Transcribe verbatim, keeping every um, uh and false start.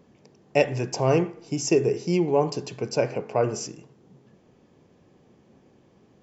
At the time he said that he wanted to protect her privacy.